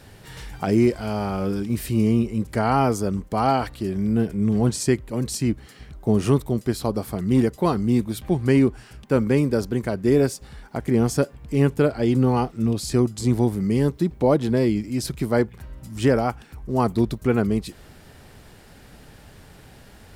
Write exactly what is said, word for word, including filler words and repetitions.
aí, a, enfim, em, em casa, no parque, no, onde, se, onde se, conjunto com o pessoal da família, com amigos, por meio também das brincadeiras, a criança entra aí no, no seu desenvolvimento e pode, né, isso que vai gerar um adulto plenamente